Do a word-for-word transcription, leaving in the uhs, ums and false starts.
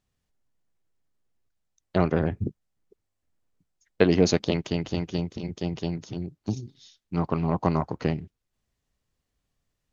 Hombre, religiosa, ¿quién, quién, quién, quién, quién, quién, quién, quién? No, con- no lo conozco, ¿quién?